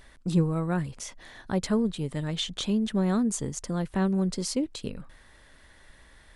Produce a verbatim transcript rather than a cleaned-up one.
You were right. I told you that I should change my answers till I found one to suit you.